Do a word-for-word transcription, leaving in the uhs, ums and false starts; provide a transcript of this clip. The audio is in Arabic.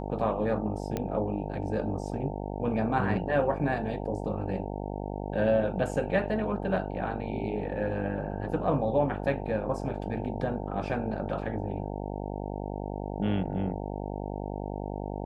قطع غيار من الصين او الاجزاء من الصين ونجمعها مم. هنا واحنا نعيد تصديرها تاني. آه بس رجعت تاني قلت لا، يعني آه هتبقى الموضوع محتاج راس مال كبير جدا عشان ابدا حاجه زي دي. مم. مم.